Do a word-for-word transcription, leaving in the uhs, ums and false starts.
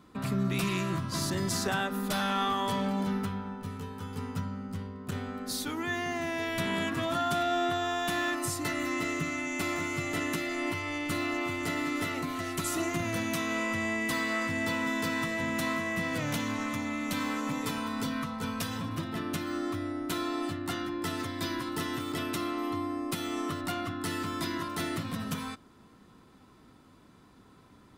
Can be since I found serenity.